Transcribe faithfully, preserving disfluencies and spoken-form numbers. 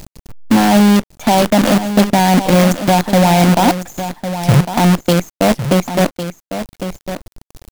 My tag on Instagram is the Hawaiian Box. On Facebook, Facebook, Facebook, Facebook.